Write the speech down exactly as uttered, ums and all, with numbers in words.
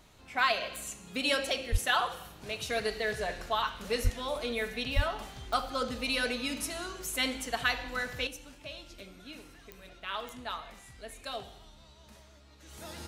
Try it. Videotape yourself. Make sure that there's a clock visible in your video. Upload the video to YouTube. Send it to the Hyperwear Facebook page, and you can win one thousand dollars. Let's go.